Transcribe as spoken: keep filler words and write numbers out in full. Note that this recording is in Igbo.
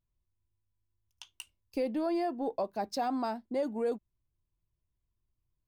Kedu onye bụ ọkachamma n'egwuregwu?